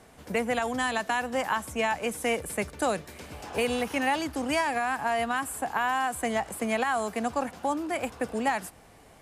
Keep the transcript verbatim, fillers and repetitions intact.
desde la una de la tarde hacia ese sector. El general Iturriaga, además, ha señalado que no corresponde especular